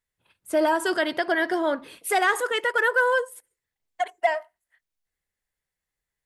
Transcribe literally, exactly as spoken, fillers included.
Se lava su carita con el cajón. Se lava su carita con el cajón.